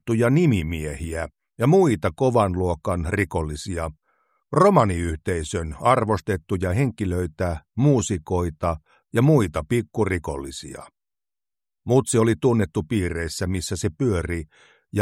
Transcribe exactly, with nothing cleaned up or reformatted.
tunnettuja nimimiehiä ja muita kovan luokan rikollisia, romaniyhteisön arvostettuja henkilöitä, muusikoita ja muita pikkurikollisia. Mutsi oli tunnettu piireissä, missä se pyöri, ja